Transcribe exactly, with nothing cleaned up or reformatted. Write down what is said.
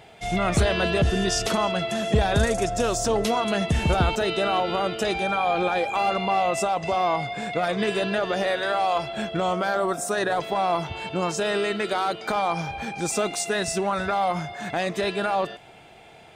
You know what I'm saying? My definition coming. Yeah, Link is just so woman. Like, I'm taking off, I'm taking off. Like, all the malls I ball. Like, nigga never had it all. No matter what to say, that fall. You know what I'm saying? Little nigga, I call. The circumstances want it all. I ain't taking off.